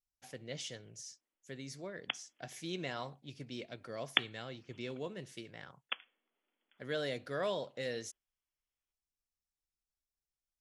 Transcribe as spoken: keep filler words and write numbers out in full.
definitions for these words. A female, you could be a girl female, you could be a woman female. And really, a girl is